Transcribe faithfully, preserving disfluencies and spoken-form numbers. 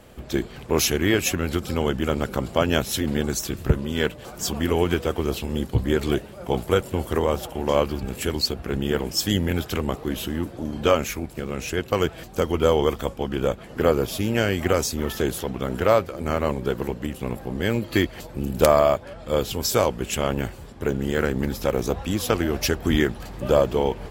Loše riječi, međutim ovo je bila na kampanja, svi ministri, premijer su bili ovdje, tako da smo mi pobjedili kompletnu hrvatsku vladu na čelu sa premijerom, svim ministrima koji su u dan šutnje dan šetali, tako da je ovo velika pobjeda grada Sinja i grad Sinj ostaje slobodan grad, a naravno da je vrlo bitno napomenuti da smo sva obećanja premijera i ministara zapisali i očekujem da do